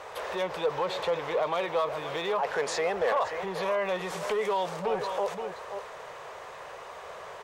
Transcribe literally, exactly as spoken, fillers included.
Down to that bush, tried to. I might have gone through the video. I couldn't see him there. Oh, he's there, and just a big old bush. Oh, oh, oh.